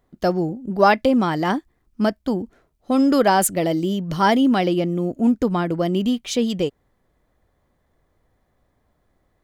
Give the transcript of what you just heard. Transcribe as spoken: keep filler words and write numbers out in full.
ಭಾರತವು ಗ್ವಾಟೆಮಾಲಾ ಮತ್ತು ಹೊಂಡುರಾಸ್‌ಗಳಲ್ಲಿ ಭಾರೀ ಮಳೆಯನ್ನು ಉಂಟುಮಾಡುವ ನಿರೀಕ್ಷೆಯಿದೆ.